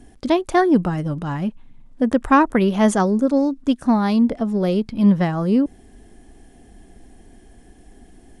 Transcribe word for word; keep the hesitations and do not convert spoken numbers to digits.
Did I tell you, by the by, that the property has a little declined of late in value?